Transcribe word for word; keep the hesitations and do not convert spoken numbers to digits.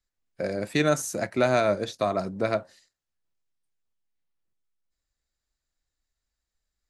آه، في ناس اكلها قشطه على قدها.